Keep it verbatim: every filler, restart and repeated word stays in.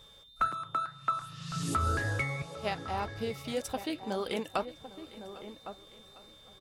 Her er P fire Trafik med en op.